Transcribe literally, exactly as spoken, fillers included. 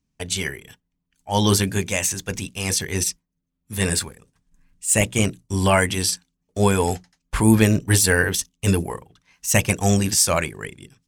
Nigeria. All those are good guesses, but the answer is Venezuela. Second largest oil proven reserves in the world. Second only to Saudi Arabia.